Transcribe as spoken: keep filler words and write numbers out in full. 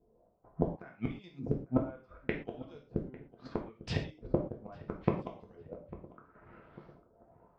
What that means that in order to sort of take something like a bus operator,